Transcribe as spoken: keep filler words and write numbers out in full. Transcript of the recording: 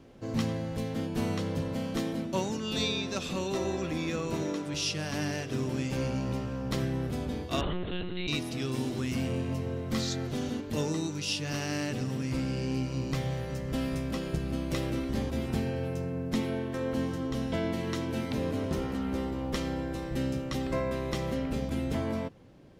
Only the holy overshadowing underneath your wings, overshadowing.